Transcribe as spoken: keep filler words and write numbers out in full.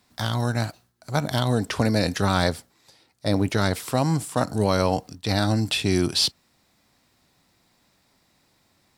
hour and a, about an hour and twenty minute drive. And we drive from Front Royal down to